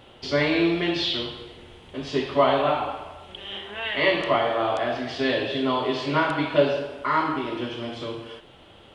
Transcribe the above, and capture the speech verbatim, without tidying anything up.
Same minstrel, and say, cry loud. And cry loud, as he says. You know, it's not because I'm being judgmental.